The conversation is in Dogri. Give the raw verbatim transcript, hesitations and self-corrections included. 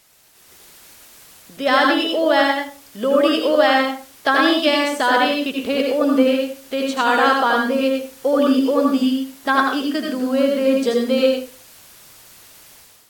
दियाली होऐ लोहड़ी होऐ ताई गै सारे किट्ठे होंदे ते छाड़ा पांदे। होली होंदी तां इक दूए दे जंदे।